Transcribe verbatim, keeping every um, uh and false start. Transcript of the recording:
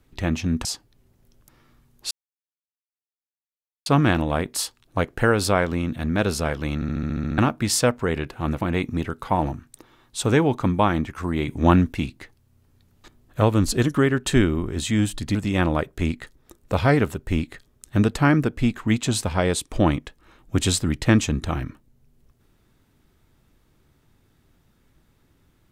attention to. Some analytes, like paraxylene and metaxylene, cannot be separated on the zero point eight meter column, so they will combine to create one peak. Elvin's Integrator two is used to determine the analyte peak, the height of the peak, and the time the peak reaches the highest point, which is the retention time.